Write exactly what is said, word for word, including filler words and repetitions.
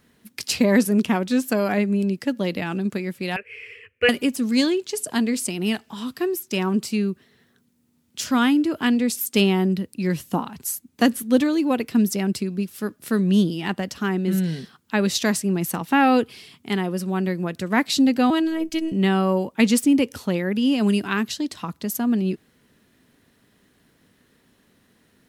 chairs and couches. So, I mean, you could lay down and put your feet out. But it's really just understanding. It all comes down to trying to understand your thoughts. That's literally what it comes down to. Be for, for me at that time is mm. I was stressing myself out and I was wondering what direction to go in and I didn't know. I just needed clarity. And when you actually talk to someone and you